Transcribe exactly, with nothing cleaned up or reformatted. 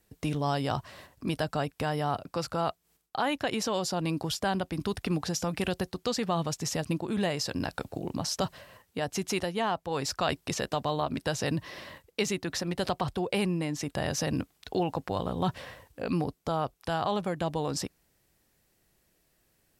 tila ja mitä kaikkea. Ja koska aika iso osa niin kuin stand-upin tutkimuksesta on kirjoitettu tosi vahvasti sieltä niin kuin yleisön näkökulmasta. Ja sitten siitä jää pois kaikki se tavallaan, mitä sen esityksen, mitä tapahtuu ennen sitä ja sen ulkopuolella. Mutta tämä Oliver Double on